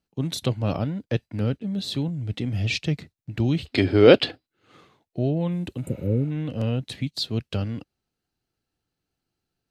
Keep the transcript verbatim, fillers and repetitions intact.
uns doch mal an, at nerdemissionen mit dem Hashtag durchgehört. Und unter allen äh, Tweets wird dann